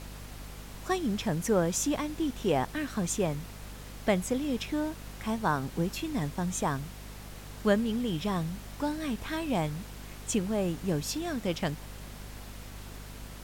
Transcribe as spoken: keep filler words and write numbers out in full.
欢迎乘坐西安地铁二号线，本次列车开往潍区南方向。文明礼让，关爱他人，请为有需要的乘